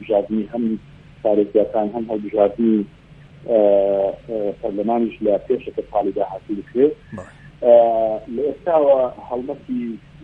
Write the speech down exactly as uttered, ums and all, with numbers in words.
بژاردننی هەم پارێزگاکان هەم هەڵبژاردننی پەرلەمانیش لە پێشەکە پاڵیدا حاصل کرد. لە ئێستاوە هەڵمەتی